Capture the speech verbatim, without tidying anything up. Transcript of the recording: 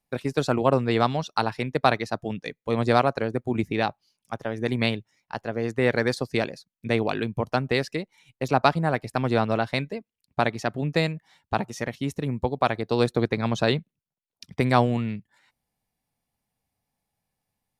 registros al lugar donde llevamos a la gente para que se apunte. Podemos llevarla a través de publicidad, a través del email, a través de redes sociales. Da igual, lo importante es que es la página a la que estamos llevando a la gente para que se apunten, para que se registren y un poco para que todo esto que tengamos ahí tenga un...